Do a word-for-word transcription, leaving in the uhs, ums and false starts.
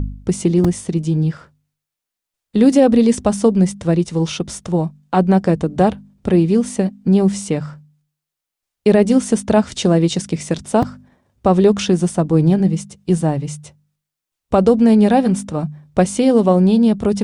поселилась среди них. Люди обрели способность творить волшебство, однако этот дар проявился не у всех. И родился страх в человеческих сердцах, повлекший за собой ненависть и зависть. Подобное неравенство посеяло волнение против